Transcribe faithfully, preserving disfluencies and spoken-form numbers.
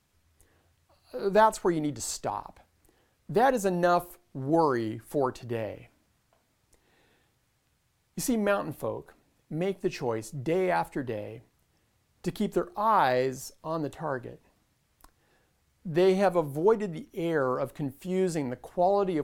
that's where you need to stop. That is enough worry for today. You see, mountain folk make the choice day after day to keep their eyes on the target. They have avoided the error of confusing the quality of